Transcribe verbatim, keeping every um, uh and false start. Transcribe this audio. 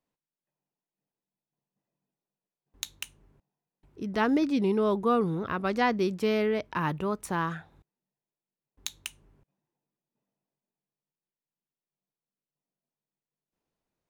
Ìdá méjì nínú ọgọ́rùn-ún àbájáde jẹ́ àádọ́ta.